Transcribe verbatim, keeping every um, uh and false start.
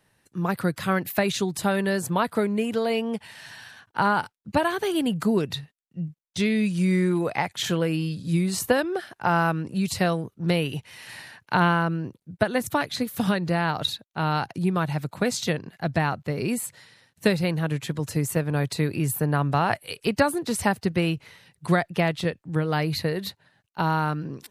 microcurrent facial toners, microneedling. Uh, but are they any good? Do you actually use them? Um, you tell me. Um, but let's actually find out. Uh, you might have a question about these. thirteen hundred, two two two, seven oh two is the number. It doesn't just have to be gra- gadget related. Um,